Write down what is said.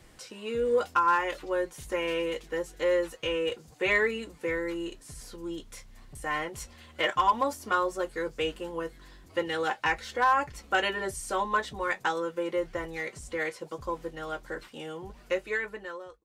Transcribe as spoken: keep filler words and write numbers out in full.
To you, I would say this is a very, very sweet scent. It almost smells like you're baking with vanilla extract, but it is so much more elevated than your stereotypical vanilla perfume. If you're a vanilla